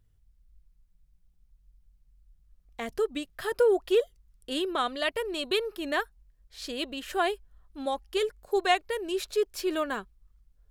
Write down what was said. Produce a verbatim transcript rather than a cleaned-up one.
এত বিখ্যাত উকিল এই মামলাটা নেবেন কিনা সে বিষয়ে মক্কেল খুব একটা নিশ্চিত ছিল না!